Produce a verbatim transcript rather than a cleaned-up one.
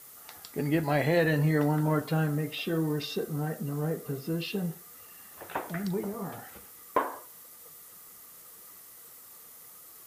Gonna get my head in here one more time, make sure we're sitting right in the right position. And we are.